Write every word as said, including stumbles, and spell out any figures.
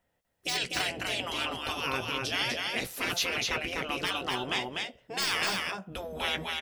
Il trentino Alto Adige è facile capirlo dal nome, ne ha due.